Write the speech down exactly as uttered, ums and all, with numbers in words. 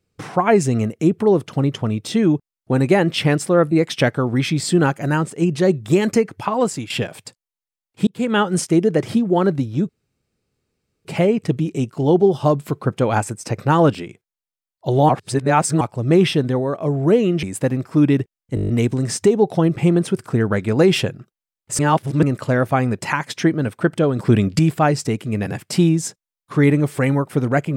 prizing in April of twenty twenty-two, when again Chancellor of the Exchequer Rishi Sunak announced a gigantic policy shift. He came out and stated that he wanted the U K to be a global hub for crypto assets technology. Along with the acclamation, there were a range that included enabling stablecoin payments with clear regulation, and clarifying the tax treatment of crypto, including DeFi, staking, and N F Ts, creating a framework for the recognition